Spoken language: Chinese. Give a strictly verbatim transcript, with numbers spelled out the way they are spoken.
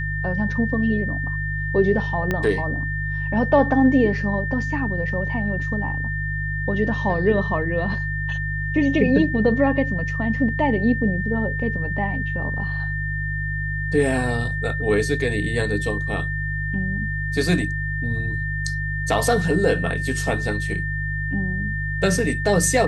呃，像冲锋衣这种吧，我觉得好冷好对，冷。然后到当地的时候，到下午的时候太阳又出来了，我觉得好热好热，就是这个衣服都不知道该怎么穿，特别带着衣服你不知道该怎么带，你知道吧？对啊，那我也是跟你一样的状况，嗯就是你，嗯，早上很冷嘛，你就穿上去，嗯。但是你到下